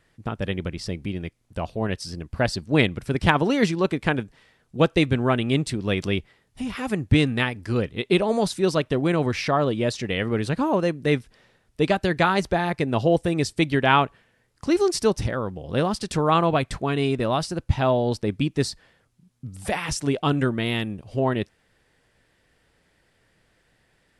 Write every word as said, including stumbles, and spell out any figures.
Not that anybody's saying beating the, the Hornets is an impressive win, but for the Cavaliers, you look at kind of what they've been running into lately, they haven't been that good. It, it almost feels like their win over Charlotte yesterday. Everybody's like, oh, they, they've they got their guys back and the whole thing is figured out. Cleveland's still terrible. They lost to Toronto by twenty. They lost to the Pels. They beat this vastly undermanned Hornet.